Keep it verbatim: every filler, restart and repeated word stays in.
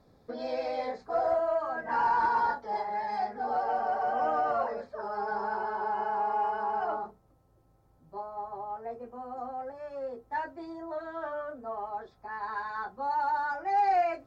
Болить, болить, та біла ножка, болить,